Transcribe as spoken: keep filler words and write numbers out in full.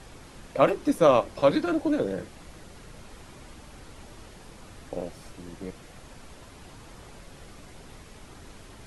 あれってさ、パジェダの子だよね。あ、すげえ。